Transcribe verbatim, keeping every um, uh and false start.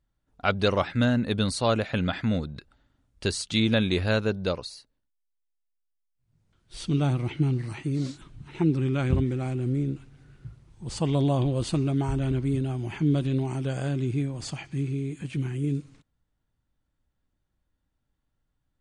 عبد الرحمن بن صالح المحمود تسجيلا لهذا الدرس. بسم الله الرحمن الرحيم. الحمد لله رب العالمين، وصلى الله وسلم على نبينا محمد وعلى آله وصحبه أجمعين.